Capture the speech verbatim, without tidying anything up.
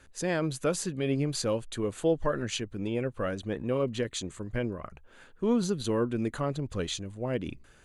Sams thus admitting himself to a full partnership in the enterprise met no objection from Penrod, who was absorbed in the contemplation of Whitey.